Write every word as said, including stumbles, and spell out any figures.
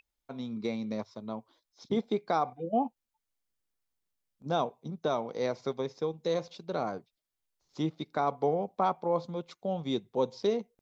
ninguém nessa, não. Se ficar bom, não. Então, essa vai ser um test drive. Se ficar bom, para a próxima eu te convido. Pode ser?